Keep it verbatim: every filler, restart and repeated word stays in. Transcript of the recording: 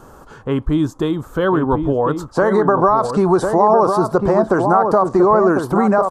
A P's Dave Ferry reports. Sergei Bobrovsky was flawless as the Panthers knocked off the Oilers three nothing.